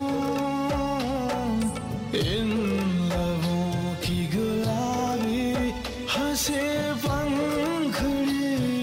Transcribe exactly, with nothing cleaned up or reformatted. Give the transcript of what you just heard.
इन लबों की गुलाबी हंसे पंखुड़ी